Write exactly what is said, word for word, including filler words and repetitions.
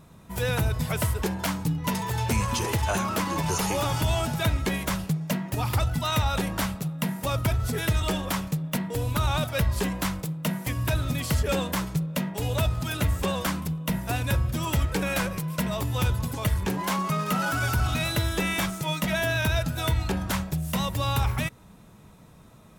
تحس دي جي أحمد الدخيل وأموت بيك وأحط طاري وأبكي الروح وما بكي قتلني الشوق ورب الفوق أنا بدونك أظل مخلوق ومثل اللي فقدهم صباحي